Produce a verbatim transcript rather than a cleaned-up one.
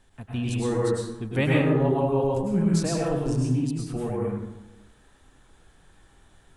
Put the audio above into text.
At these words, the venerable Logol threw himself on his knees before him.